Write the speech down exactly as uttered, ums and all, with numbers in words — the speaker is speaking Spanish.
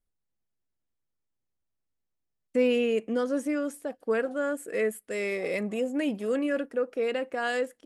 Sí, no sé si vos te acuerdas, este, en Disney Junior creo que era cada vez